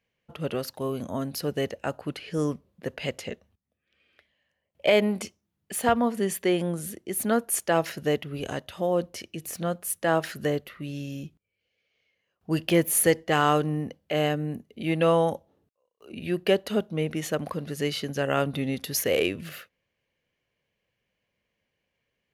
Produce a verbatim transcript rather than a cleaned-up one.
what was going on so that I could heal the pattern. And some of these things, it's not stuff that we are taught. It's not stuff that we we get set down. Um, you know, you get taught maybe some conversations around you need to save.